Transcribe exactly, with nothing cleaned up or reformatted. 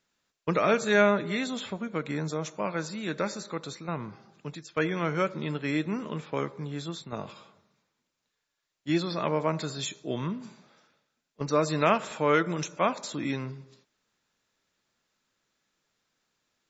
Und als er Jesus vorübergehen sah, sprach er, siehe, das ist Gottes Lamm. Und die zwei Jünger hörten ihn reden und folgten Jesus nach. Jesus aber wandte sich um und sah sie nachfolgen und sprach zu ihnen,